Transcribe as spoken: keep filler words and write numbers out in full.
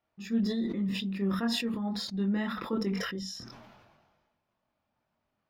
Judy une figure rassurante de mère protectrice.